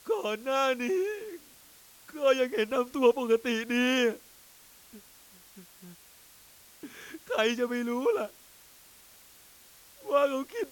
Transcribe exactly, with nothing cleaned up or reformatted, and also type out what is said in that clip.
ก่อนหน้านี้ก็ยังเห็นทำตัวปกติดีใครจะไม่รู้ล่ะว่าเขาคิด